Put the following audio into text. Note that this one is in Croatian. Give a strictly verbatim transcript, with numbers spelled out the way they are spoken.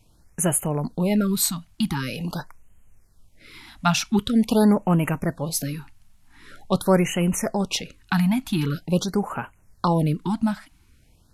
za stolom u Emausu i daje im ga. Baš u tom trenu oni ga prepoznaju. Otvoriše im se oči, ali ne tijela, već duha, a on im odmah